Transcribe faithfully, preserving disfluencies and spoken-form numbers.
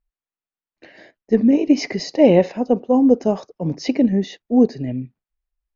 De medyske stêf hat in plan betocht om it sikehús oer te nimmen.